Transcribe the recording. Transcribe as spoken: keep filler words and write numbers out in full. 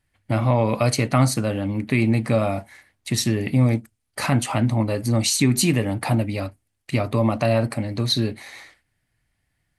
然后而且当时的人对那个就是因为看传统的这种《西游记》的人看的比较比较多嘛，大家可能都是